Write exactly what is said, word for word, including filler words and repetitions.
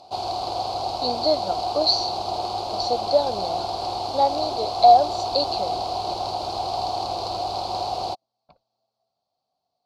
Il devint aussi, pour cette dernière, l'ami de Ernst Haeckel.